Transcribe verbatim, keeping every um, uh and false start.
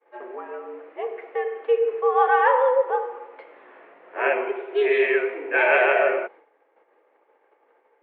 Well, accepting for Albert and here now.